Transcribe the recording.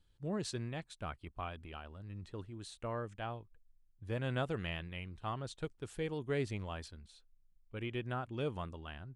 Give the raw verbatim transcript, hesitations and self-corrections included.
Morrison next occupied the island until he was starved out. Then another man named Thomas took the fatal grazing license, but he did not live on the land.